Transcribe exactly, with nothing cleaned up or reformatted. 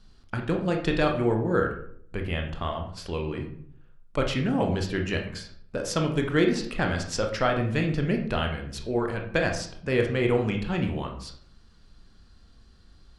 "I don't like to doubt your word," began Tom slowly, "but you know, Mister Jenks, that some of the greatest chemists have tried in vain to make diamonds, or, at best, they have made only tiny ones."